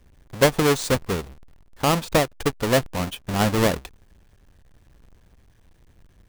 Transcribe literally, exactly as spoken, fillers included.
The buffaloes separated. Comstock took the left bunch and I the right.